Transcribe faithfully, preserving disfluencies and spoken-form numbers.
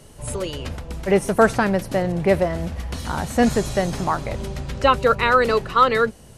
sleeve. But it's the first time it's been given uh, since it's been to market. Doctor Aaron O'Connor